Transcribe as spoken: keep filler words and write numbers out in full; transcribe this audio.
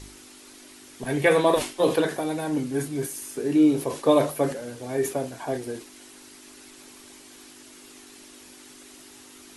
مع اني كذا مره قلت لك تعالى نعمل بيزنس، ايه اللي فكرك فجاه عايز تعمل حاجه زي دي؟